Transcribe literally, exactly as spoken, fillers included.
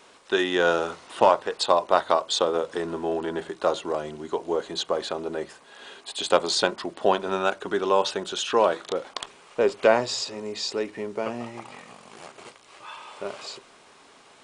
the uh, fire pit tarp back up so that in the morning, if it does rain, we've got working space underneath to just have a central point, and then that could be the last thing to strike. But there's Daz in his sleeping bag. That's